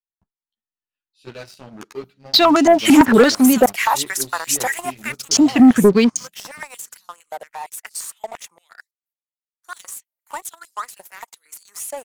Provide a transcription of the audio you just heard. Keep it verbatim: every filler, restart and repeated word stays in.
Cela semble hautement insolvable pour un marché aussi axé notre part. 심술을 부리고 있 Luxurious Italian leather bags, and so much more. Plus, Quince only works with factories that use safe